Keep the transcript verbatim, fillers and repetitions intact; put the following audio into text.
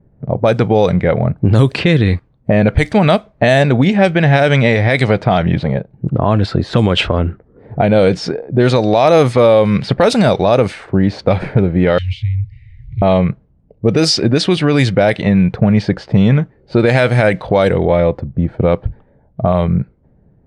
I'll bite the bullet and get one. No kidding. And I picked one up, and we have been having a heck of a time using it. Honestly, so much fun. I know. it's There's a lot of, um, surprisingly, a lot of free stuff for the V R machine. Um, but this this was released back in twenty sixteen, so they have had quite a while to beef it up. Um,